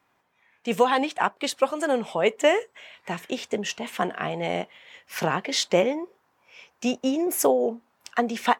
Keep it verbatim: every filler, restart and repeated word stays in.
die vorher nicht abgesprochen sind. Und heute darf ich dem Stefan eine Frage stellen, die ihn so an die Veränderung